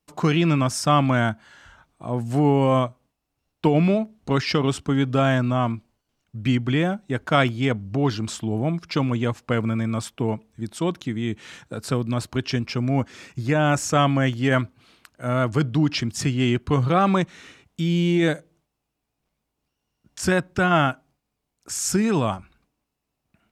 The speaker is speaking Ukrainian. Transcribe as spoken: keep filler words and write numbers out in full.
вкорінена саме в тому, про що розповідає нам Біблія, яка є Божим Словом, в чому я впевнений на сто відсотків. І це одна з причин, чому я саме є ведучим цієї програми. І це та сила,